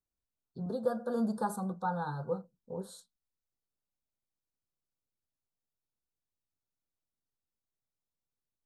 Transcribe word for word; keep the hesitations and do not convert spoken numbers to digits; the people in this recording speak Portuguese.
E obrigado pela indicação do Panágua. Oxe,